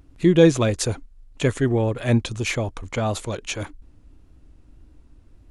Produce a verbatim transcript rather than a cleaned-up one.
A few days later, Geoffrey Ward entered the shop of Giles Fletcher.